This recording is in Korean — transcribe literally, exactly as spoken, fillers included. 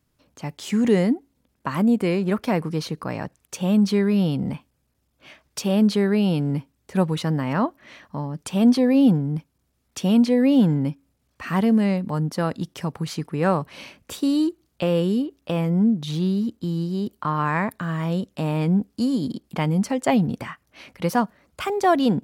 자, 귤은 많이들 이렇게 알고 계실 거예요. tangerine, tangerine 들어보셨나요? 어, tangerine, tangerine 발음을 먼저 익혀보시고요. T-A-N-G-E-R-I-N-E 라는 철자입니다. 그래서 탄저린